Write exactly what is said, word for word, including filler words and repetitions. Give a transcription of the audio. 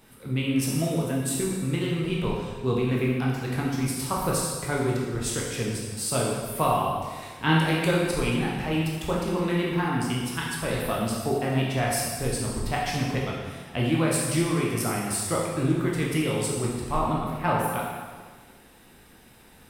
means more than two million people will be living under the country's toughest COVID restrictions so far. And a go-between paid twenty-one million pounds in taxpayer funds for N H S personal protection equipment. A U S jewellery designer struck lucrative deals with Department of Health